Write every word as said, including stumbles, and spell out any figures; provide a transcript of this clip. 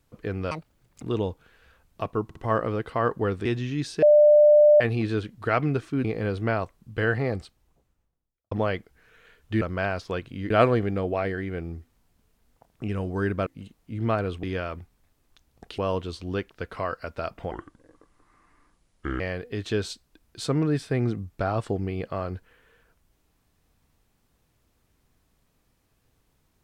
in the little upper part of the cart where the Kijiji sit, and he's just grabbing the food in his mouth, bare hands. I'm like, dude, a mask. Like, you, I don't even know why you're even, you know, worried about it. You might as well, uh, well just lick the cart at that point. And it just, some of these things baffle me on